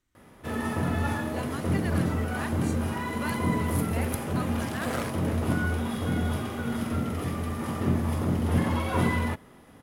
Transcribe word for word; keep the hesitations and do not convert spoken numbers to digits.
La manca de resultats va dur el govern a ordenar